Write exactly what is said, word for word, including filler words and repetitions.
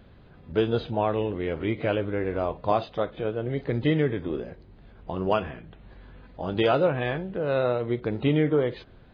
business model, we have recalibrated our cost structures, and we continue to do that on one hand. On the other hand, uh, we continue to expand